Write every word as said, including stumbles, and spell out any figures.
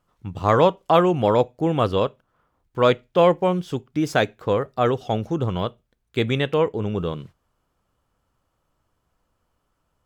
ভাৰত আৰু মৰক্কোৰ মাজত প্ৰত্যৰ্পণ চুক্তি স্বাক্ষৰ আৰু সংশোধনত কেবিনেটৰ অনুমোদন